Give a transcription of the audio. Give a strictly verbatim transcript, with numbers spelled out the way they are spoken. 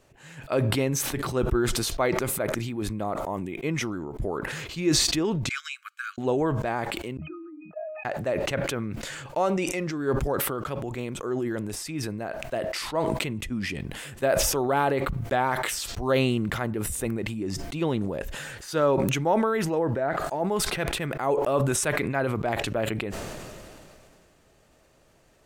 against the Clippers despite the fact that he was not on the injury report. He is still dealing with that lower back injury that kept him on the injury report for a couple games earlier in the season, that that trunk contusion, that thoracic back sprain kind of thing that he is dealing with. So Jamal Murray's lower back almost kept him out of the second night of a back-to-back against